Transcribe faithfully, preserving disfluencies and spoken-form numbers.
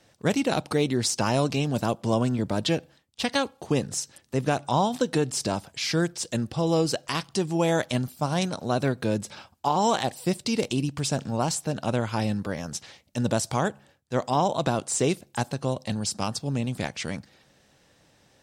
Ready to upgrade your style game without blowing your budget? Check out Quince. They've got all the good stuff, shirts and polos, activewear, and fine leather goods, all at fifty to eighty percent less than other high-end brands. And the best part? They're all about safe, ethical, and responsible manufacturing.